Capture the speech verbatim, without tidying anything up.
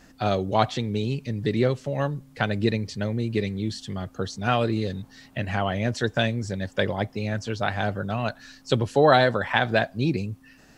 uh, watching me in video form, kind of getting to know me, getting used to my personality and, and how I answer things and if they like the answers I have or not. So before I ever have that meeting,